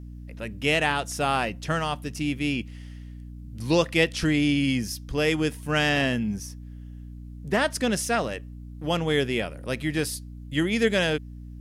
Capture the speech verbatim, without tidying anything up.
Like, get outside, turn off the T V, look at trees, play with friends. That's going to sell it one way or the other. Like, you're just, you're either going to